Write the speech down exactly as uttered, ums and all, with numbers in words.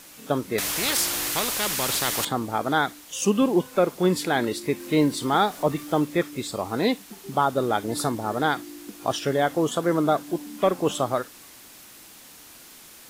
कम तेत्तीस, हल्का वर्षाको सम्भावना। सुदूर उत्तर क्वीन्सल्यान्ड स्थित केन्समा अधिकतम तेत्तीस रहने, बादल लाग्ने सम्भावना। अस्ट्रेलियाको सबैभन्दा उत्तरको शहर